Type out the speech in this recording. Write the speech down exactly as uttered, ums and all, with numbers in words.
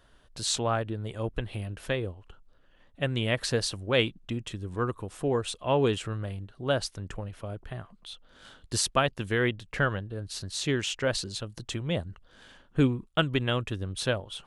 to slide in the open hand failed, and the excess of weight due to the vertical force always remained less than twenty-five pounds, despite the very determined and sincere stresses of the two men, who, unbeknown to themselves,